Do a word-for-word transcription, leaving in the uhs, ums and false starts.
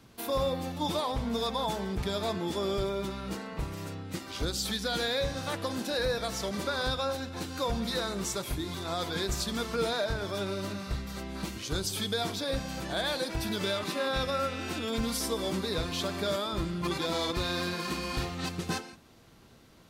Pour rendre mon cœur amoureux, je suis allé raconter à son père combien sa fille avait su me plaire. Je suis berger, elle est une bergère, nous saurons bien chacun nous garder.